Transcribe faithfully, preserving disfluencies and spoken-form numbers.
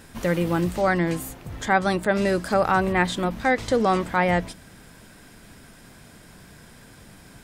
thirty-one foreigners traveling from Mu Koang National Park to Lom Praya